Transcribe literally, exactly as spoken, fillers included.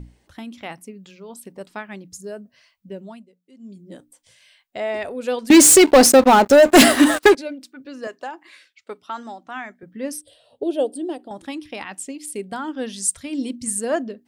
train créatif du jour, c'était de faire un épisode de moins de une minute. Euh, aujourd'hui, c'est pas ça pantoute. J'ai un petit peu plus de temps. Je peux prendre mon temps un peu plus. Aujourd'hui, ma contrainte créative, c'est d'enregistrer l'épisode